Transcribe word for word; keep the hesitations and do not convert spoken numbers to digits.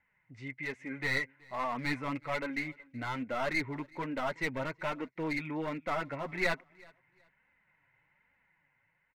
G P S ಇಲ್ದೆ ಆ Amazon ಕಾಡಲ್ಲಿ ನಾನ್ ದಾರಿ ಹುಡುಕೊಂಡ್ ಆಚೆ ಬರಕ್ಕಾಗುತ್ತೋ ಇಲ್ವೋ ಅಂತ ಗಾಬರಿ ಆಗ್